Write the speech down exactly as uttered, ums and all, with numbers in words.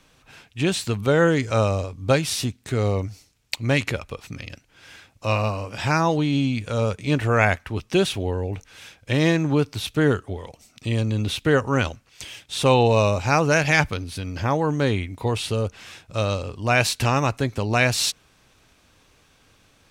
just the very uh, basic uh, makeup of man, uh, how we uh, interact with this world and with the spirit world and in the spirit realm. So uh, how that happens and how we're made. Of course, uh, uh, last time, I think the last